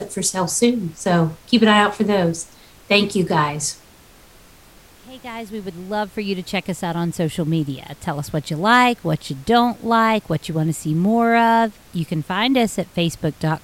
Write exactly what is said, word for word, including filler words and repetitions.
for sale soon. So keep an eye out for those. Thank you, guys. Hey, guys, we would love for you to check us out on social media. Tell us what you like, what you don't like, what you want to see more of. You can find us at facebook dot